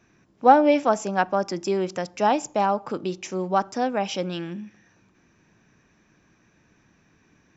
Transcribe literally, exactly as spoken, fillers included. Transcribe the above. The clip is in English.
One way for Singapore to deal with the dry spell could be through water rationing